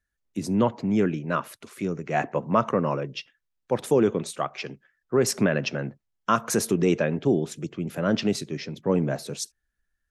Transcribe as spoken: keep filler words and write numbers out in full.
is not nearly enough to fill the gap of macro knowledge, portfolio construction, risk management, access to data and tools between financial institutions, pro-investors,